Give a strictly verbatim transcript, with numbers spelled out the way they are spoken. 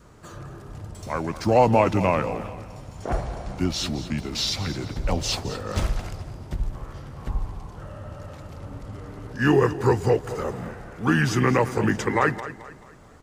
I withdraw my denial. This will be decided elsewhere. You have provoked them. Reason enough for me to light